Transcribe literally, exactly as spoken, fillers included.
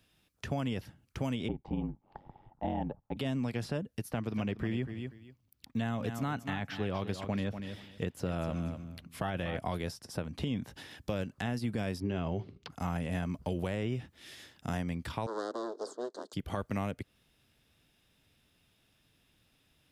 twentieth, twenty eighteen. And again, like I said, it's time for the Monday preview. Now, it's not actually August twentieth. It's um, Friday, August seventeenth. But as you guys know, I am away. I am in Colorado this week. I keep harping on it because